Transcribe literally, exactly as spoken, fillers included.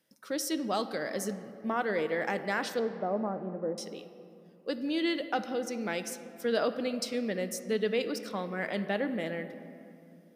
Kristen Welker as a moderator at Nashville's Belmont University. With muted opposing mics for the opening two minutes, the debate was calmer and better mannered